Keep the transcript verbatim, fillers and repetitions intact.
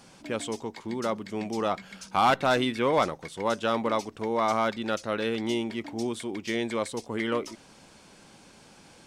pia soko kuu la Bujumbura. Hata hivyo wanakosoa jambo la kutoa ahadi na tarehe nyingi kuhusu ujenzi wa soko hilo